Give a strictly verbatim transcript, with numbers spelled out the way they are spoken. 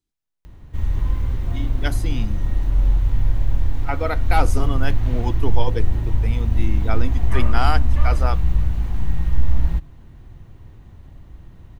E assim, agora casando, né, com outro hobby aqui que eu tenho, de além de treinar, de casa